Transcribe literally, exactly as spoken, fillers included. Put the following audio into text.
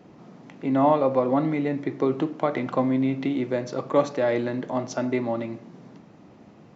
In all about one million people took part in community events across the island on Sunday morning